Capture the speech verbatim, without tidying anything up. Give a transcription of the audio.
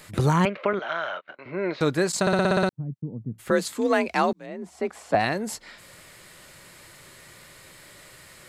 Blind for Love. Mm-hmm. So this uh, first full-length album, Sixth Sense.